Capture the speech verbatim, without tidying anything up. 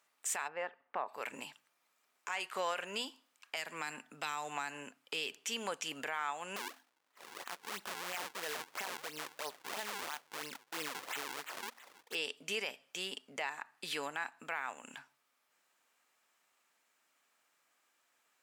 Xaver Pokorny. Ai corni Hermann Baumann e Timothy Brown, accompagnati dall'Academy of Saint Martin Institute e diretti da Yonah Brown.